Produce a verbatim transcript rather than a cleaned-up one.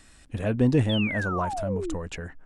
It had been to him as a lifetime of torture.